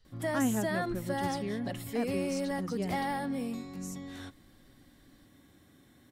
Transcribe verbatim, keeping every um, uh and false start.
I have no privileges here, at least as yet.